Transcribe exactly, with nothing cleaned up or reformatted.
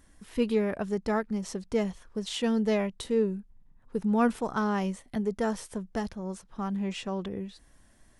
figure of the darkness of death was shown there too, with mournful eyes and the dust of battles upon her shoulders.